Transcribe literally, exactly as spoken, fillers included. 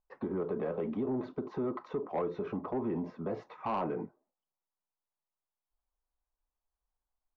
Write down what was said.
gehörte der Regierungsbezirk zur preußischen Provinz Westfalen.